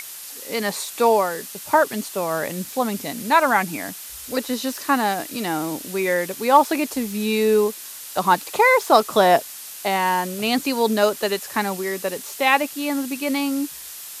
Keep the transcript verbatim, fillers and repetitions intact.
in a store, department store in Flemington, not around here, which is just kind of, you know, weird. We also get to view the Haunted Carousel clip, and Nancy will note that it's kind of weird that it's staticky in the beginning.